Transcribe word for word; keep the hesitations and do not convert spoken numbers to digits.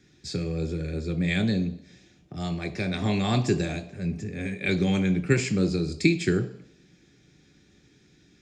So as a, as a man, and um, I kind of hung on to that, and uh, going into Christmas as a teacher,